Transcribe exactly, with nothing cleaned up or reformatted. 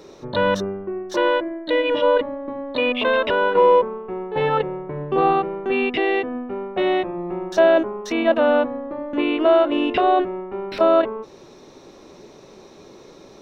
Viva